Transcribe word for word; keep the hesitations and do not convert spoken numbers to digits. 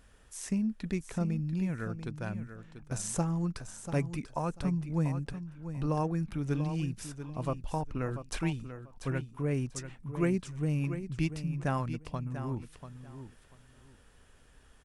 seemed to be coming nearer to them, a sound like the autumn wind blowing through the leaves of a poplar tree, or a great, great rain beating down upon a roof.